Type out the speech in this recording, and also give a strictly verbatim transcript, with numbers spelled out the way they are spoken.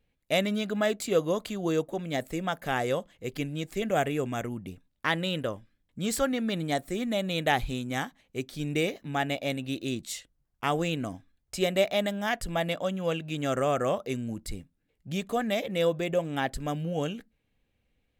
En nying ma itiyogo kiwuoyo kuom nyathi makayo e kind nyithindo ariyo ma rude. Anindo nyiso ni min nyathi ne nindo ahinya e kinde ma ne en gi ich. Awino tiende en ng'at ma ne onyuol gi nyororo e ng'ute. Gikone ne obedo ng'at mamuol.